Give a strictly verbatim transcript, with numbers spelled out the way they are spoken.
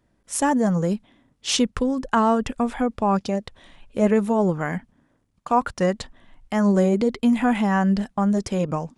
Suddenly, she pulled out of her pocket a revolver, cocked it, and laid it in her hand on the table.